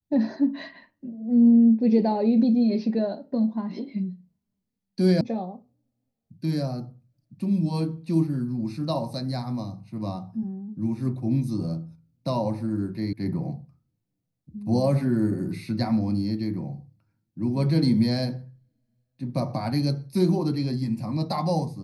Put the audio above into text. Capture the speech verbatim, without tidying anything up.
嗯，不知道，因为毕竟也是个动画片。对呀，不知道。对呀，中国就是儒释道三家嘛，是吧？嗯儒是孔子，道是这这种，佛嗯是释迦牟尼这种。如果这里面就把把这个最后的这个隐藏的大 boss